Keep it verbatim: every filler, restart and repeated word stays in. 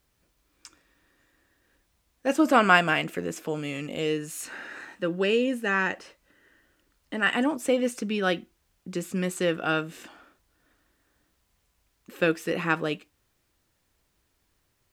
that's what's on my mind for this full moon, is the ways that, and I, I don't say this to be like dismissive of folks that have like